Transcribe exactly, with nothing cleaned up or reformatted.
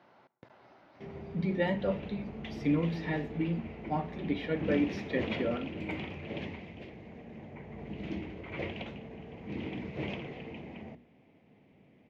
The Rat of the Synods has been partly destroyed by its churchyard.